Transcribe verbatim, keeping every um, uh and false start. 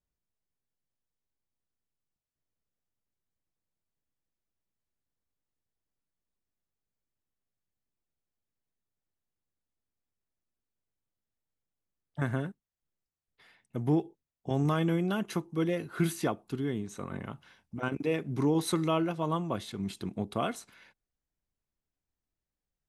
Hı hı. Ya bu online oyunlar çok böyle hırs yaptırıyor insana ya. Ben de browserlarla falan başlamıştım o tarz.